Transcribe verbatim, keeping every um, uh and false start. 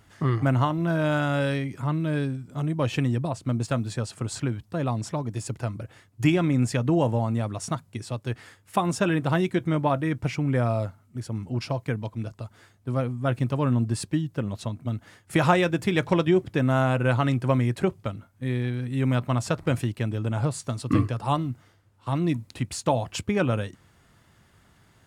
Mm. Men han, eh, han, eh, han är ju bara tjugonio bast men bestämde sig alltså för att sluta i landslaget i september. Det minns jag då var en jävla snackis. Så att det fanns heller inte. Han gick ut med att bara, det är personliga liksom, orsaker bakom detta. Det var, verkar inte ha varit någon dispyt eller något sånt. Men, för jag hajade till, jag kollade ju upp det när han inte var med i truppen. I, i och med att man har sett Benfica en del den här hösten så mm. tänkte jag att han, han är typ startspelare